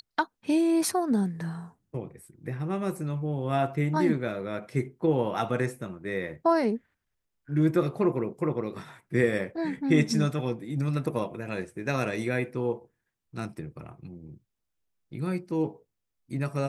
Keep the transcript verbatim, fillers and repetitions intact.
あ、へえ、そうなんだ。そうです。で、浜松の方は天はい。竜川が結構暴れてたので、はい。ルートがコロコロコロコロ変わって、うん、うん、平地のうん。とこ、いろんなとこが流れてて、だから意外と、なんていうのかな、うん、意外と田舎だ